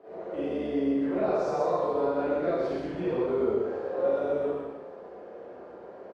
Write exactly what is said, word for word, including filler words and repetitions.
Et voilà, ça rentre dans le cadre, si je puis dire, de... Euh,